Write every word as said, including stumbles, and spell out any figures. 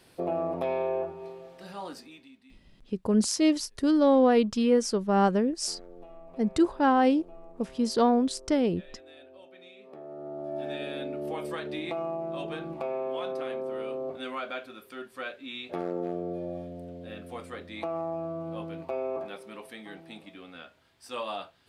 The hell is E D D? He conceives too low ideas of others and too high of his own state. And then open E, and then fourth fret D, open, one time through, and then right back to the third fret E, and fourth fret D, open, and that's middle finger and pinky doing that. So, uh,